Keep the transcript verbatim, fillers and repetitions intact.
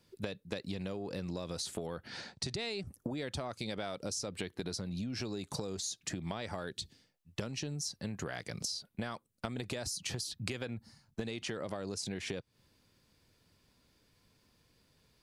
that that you know and love us for. Today, we are talking about a subject that is unusually close to my heart, Dungeons and Dragons. Now, I'm going to guess, just given the nature of our listenership,